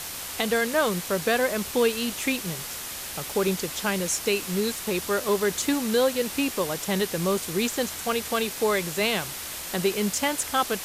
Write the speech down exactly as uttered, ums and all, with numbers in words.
and are known for better employee treatment. According to China's state newspaper, over two million people attended the most recent twenty twenty-four exam, and the intense competition